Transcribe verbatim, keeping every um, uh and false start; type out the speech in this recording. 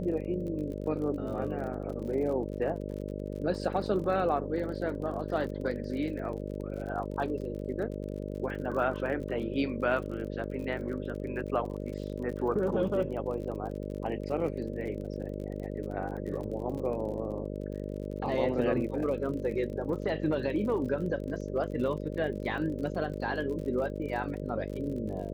رايحين نتفرّج آه. ومعانا عربية وبتاع، بس حصل بقى العربية مثلًا بقى قطعت بنزين أو أو حاجة زي كده، وإحنا بقى فاهم تايهين بقى مش عارفين نعمل إيه ومش عارفين نطلع وما فيش network والدنيا بايظة معانا، هنتصرّف إزاي مثلًا؟ يعني هتبقى هتبقى مغامرة هي مغامرة هتبقى غريبة. مغامرة جامدة جدًا، بُص هي هتبقى غريبة وجامدة في نفس الوقت، اللي هو فكرة يا عم مثلًا تعالَ نقول دلوقتي يا عم إحنا رايحين